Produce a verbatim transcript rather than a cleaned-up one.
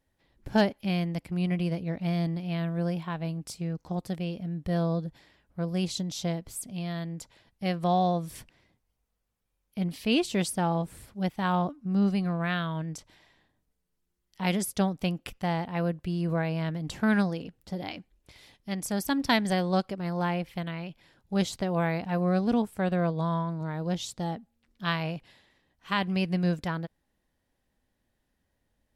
put in the community that you're in, and really having to cultivate and build relationships and evolve and face yourself without moving around, I just don't think that I would be where I am internally today. And so sometimes I look at my life and I wish that where I, I were a little further along, or I wish that I had made the move down to